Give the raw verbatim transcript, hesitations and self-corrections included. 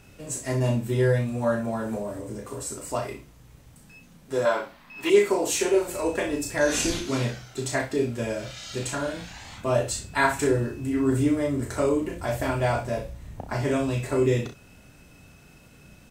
and then veering more and more and more over the course of the flight. The vehicle should have opened its parachute when it detected the, the turn, but after reviewing the code, I found out that I had only coded